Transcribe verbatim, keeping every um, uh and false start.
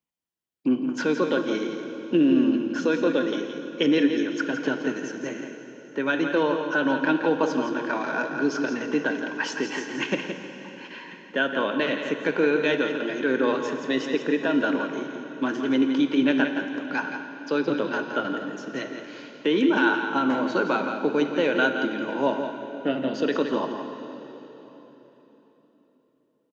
うん、そういうことに、うん、そういうことにエネルギーを使っちゃってですね。で、割とあの観光バスの中はグースが寝てたりとかしてですね。で、あとはね、せっかくガイドさんがいろいろ説明してくれたんだろうに、真面目に聞いていなかったりとか、そういうことがあったんでですね。で、今、あのそういえばここ行ったよなっていうのを、あのそれこそ